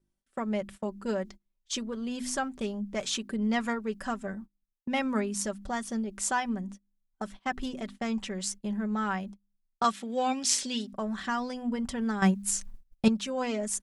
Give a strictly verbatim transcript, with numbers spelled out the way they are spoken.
from it for good, she would leave something that she could never recover, memories of pleasant excitement, of happy adventures in her mind, of warm sleep on howling winter nights, and joyous